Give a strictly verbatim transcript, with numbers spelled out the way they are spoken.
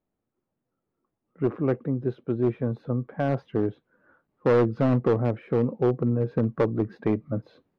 Reflecting this position, some pastors, for example, have shown openness in public statements.